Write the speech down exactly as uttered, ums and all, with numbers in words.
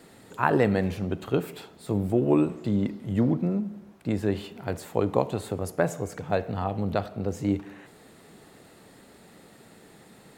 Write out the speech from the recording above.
alle Menschen betrifft, sowohl die Juden, die sich als Volk Gottes für was Besseres gehalten haben und dachten, dass sie